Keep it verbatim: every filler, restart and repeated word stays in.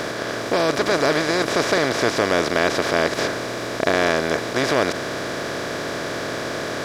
Well, it depends. I mean, it's the same system as Mass Effect, and these ones